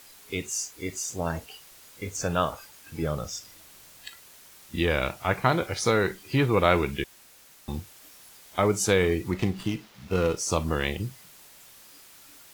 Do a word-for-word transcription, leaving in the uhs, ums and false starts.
it's it's like it's enough, to be honest. Yeah, I kind of so here's what I would do. I would say we can keep the submarine.